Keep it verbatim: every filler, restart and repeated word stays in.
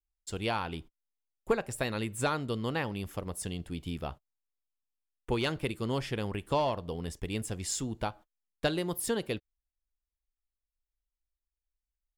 sensoriali. Quella che stai analizzando non è un'informazione intuitiva. Puoi anche riconoscere un ricordo, un'esperienza vissuta, dall'emozione che il